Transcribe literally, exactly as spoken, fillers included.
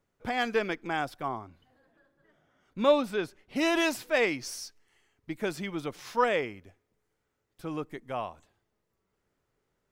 pandemic mask on. Moses hid his face because he was afraid to look at God.